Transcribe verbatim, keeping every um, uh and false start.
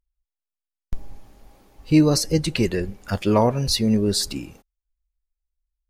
He was educated at Lawrence University.